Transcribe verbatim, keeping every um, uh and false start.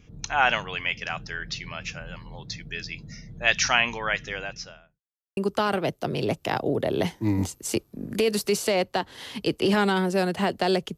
I don't really make it out there too much. I'm a little too busy. That triangle right there, that's a... Niin kuin tarvetta millekään uudelle. Mm. Tietysti se, että et ihanahan se on, että tällekin